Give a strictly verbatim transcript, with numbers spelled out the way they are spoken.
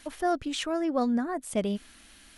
Oh, Philip, you surely will not, said he.